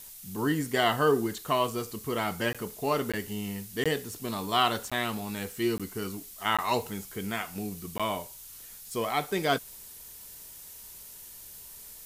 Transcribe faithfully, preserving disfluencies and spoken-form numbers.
Breeze got hurt, which caused us to put our backup quarterback in. They had to spend a lot of time on that field because our offense could not move the ball. So I think I